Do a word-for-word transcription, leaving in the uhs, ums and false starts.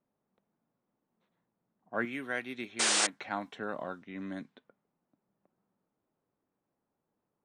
Are you ready to hear my counter-argument?